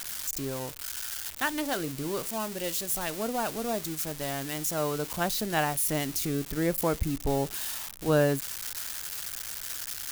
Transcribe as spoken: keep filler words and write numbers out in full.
still not necessarily do it for them, but it's just like, what do I what do I do for them? And so the question that I sent to three or four people was,